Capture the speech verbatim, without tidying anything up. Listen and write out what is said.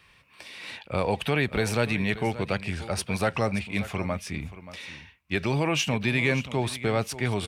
o ktorej prezradím niekoľko takých aspoň základných informácií. Je dlhoročnou dirigentkou spevackého